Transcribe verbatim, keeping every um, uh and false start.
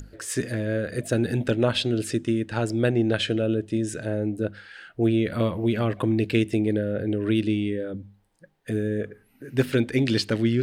Uh, it's an international city. It has many nationalities, and uh, we uh, we are communicating in a in a really uh, uh, different English that we use.